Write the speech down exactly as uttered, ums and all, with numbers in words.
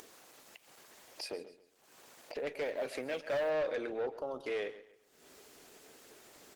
Sí. Es que al fin y al cabo el WoW como que